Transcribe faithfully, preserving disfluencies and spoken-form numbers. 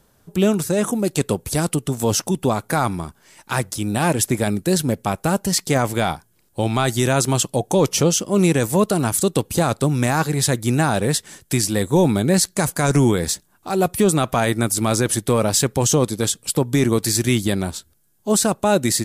Πλέον θα έχουμε και το πιάτο του βοσκού του Ακάμα, αγκινάρες τηγανιτές με πατάτες και αυγά. Ο μάγειράς μας ο Κότσος ονειρευόταν αυτό το πιάτο με άγριες αγκινάρες, τις λεγόμενες καυκαρούες. Αλλά ποιος να πάει να τις μαζέψει τώρα σε ποσότητες στον πύργο της Ρήγαινας? Ως απάντηση